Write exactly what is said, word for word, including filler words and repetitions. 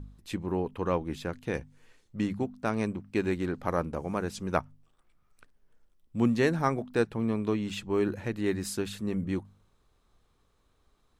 집으로 돌아오기 시작해 미국 땅에 눕게 되길 바란다고 말했습니다. 문재인 한국 대통령도 이십오일 해리 해리스 신임 미국